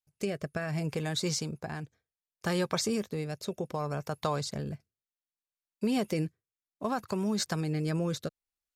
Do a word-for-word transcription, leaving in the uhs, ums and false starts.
tietä päähenkilön sisimpään tai jopa siirtyivät sukupolvelta toiselle. Mietin, ovatko muistaminen ja muistot